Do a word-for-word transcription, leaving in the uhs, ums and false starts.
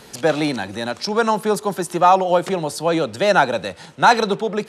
Berlina, gdje je na čuvenom filmskom festivalu ovaj film osvojio dve nagrade. Nagradu publike